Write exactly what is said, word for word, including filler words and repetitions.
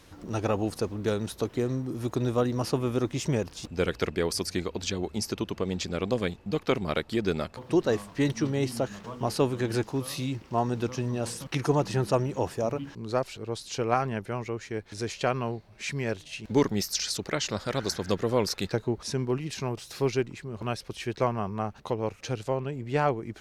Na Grabówce pod Białymstokiem wykonywali masowe wyroki śmierci. Dyrektor białostockiego oddziału Instytutu Pamięci Narodowej dr Marek Jedynak. Tutaj w pięciu miejscach masowych egzekucji mamy do czynienia z kilkoma tysiącami ofiar. Zawsze rozstrzelania wiążą się ze ścianą śmierci. Burmistrz Supraśla Radosław Dobrowolski. Taką symboliczną stworzyliśmy. Ona jest podświetlona na kolor czerwony i biały i